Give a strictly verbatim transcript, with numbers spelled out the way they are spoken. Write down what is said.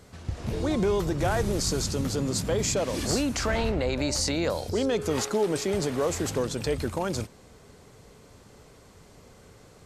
We build the guidance systems in the space shuttles. We train Navy SEALs. We make those cool machines at grocery stores that take your coins and